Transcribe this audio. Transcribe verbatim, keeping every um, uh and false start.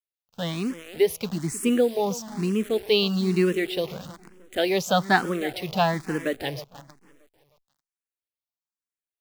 This could be the single most meaningful thing you do with your children. Tell yourself that when you're too tired for the bedtime story.